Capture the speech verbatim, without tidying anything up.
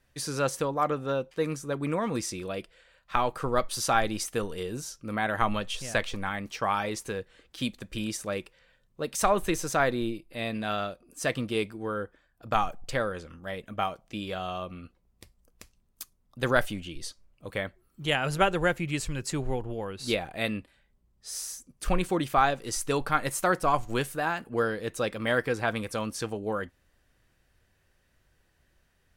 introduces us to a lot of the things that we normally see, like how corrupt society still is, no matter how much yeah. Section nine tries to keep the peace. Like, like Solid State Society and uh, Second Gig were about terrorism, right? About the um, the refugees, okay? Yeah, it was about the refugees from the two world wars. Yeah, and twenty forty-five is still kind. It starts off with that, where it's like America's having its own civil war.